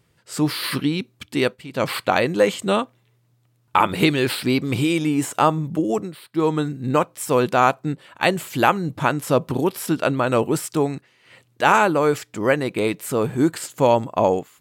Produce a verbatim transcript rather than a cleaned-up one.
So schrieb der Peter Steinlechner: Am Himmel schweben Helis, am Boden stürmen Notz-Soldaten, ein Flammenpanzer brutzelt an meiner Rüstung, da läuft Renegade zur Höchstform auf.